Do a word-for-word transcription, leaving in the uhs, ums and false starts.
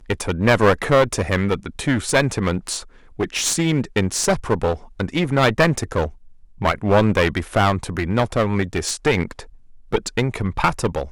It had never occurred to him that the two sentiments, which seemed inseparable and even identical, might one day be found to be not only distinct, but incompatible.